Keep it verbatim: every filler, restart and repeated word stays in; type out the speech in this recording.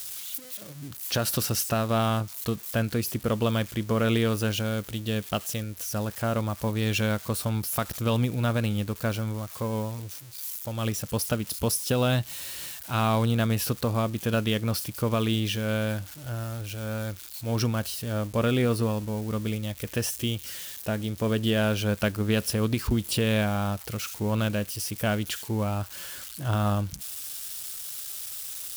často sa stáva to, tento istý problém aj pri borelióze, že príde pacient za lekárom a povie, že ako som fakt veľmi unavený, nedokážem ako pomaly sa postaviť z postele a oni namiesto toho, aby teda diagnostikovali, že, že môžu mať boreliózu alebo urobili nejaké testy, tak im povedia, že tak viacej oddychujte a trošku one, dajte si kávičku a, a